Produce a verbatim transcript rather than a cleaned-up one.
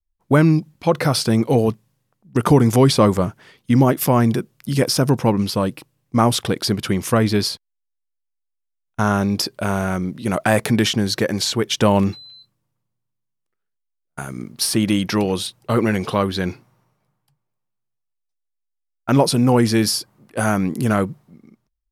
When podcasting or recording voiceover, you might find that you get several problems like mouse clicks in between phrases and, um, you know, air conditioners getting switched on, um, C D drawers opening and closing, and lots of noises, um, you know,